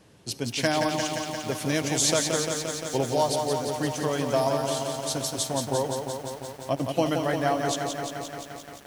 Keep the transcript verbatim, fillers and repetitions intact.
has been challenged. The financial sector will have lost more than three trillion dollars since the storm broke. Unemployment right now is